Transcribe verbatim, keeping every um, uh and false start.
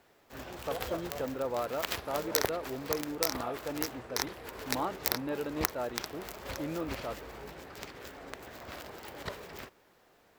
ಸಪ್ತಮಿ ಚಂದ್ರವಾರ ಸಾವಿರದ ಒಂಬೈನೂರ ನಾಲ್ಕನೇ ಇಸವಿ ಮಾರ್ಚ್ ಹನ್ನೆರಡನೇ ತಾರೀಕು ಇನ್ನೊಂದು ಸಾಧು